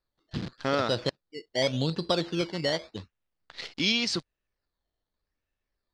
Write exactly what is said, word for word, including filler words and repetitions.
Ah. Essa série é muito parecida com Dexter. Isso,